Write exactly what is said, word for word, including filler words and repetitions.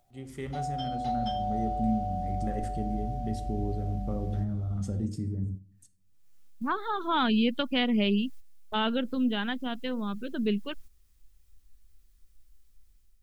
कि फेमस है, मैंने सुना है मुंबई अपनी नाइट लाइफ के लिए, डिस्कोज हैं, पब हैं, वहाँ सारी चीजें हैं। हाँ हाँ हाँ, ये तो खैर है ही। अगर तुम जाना चाहते हो वहां पे तो बिल्कुल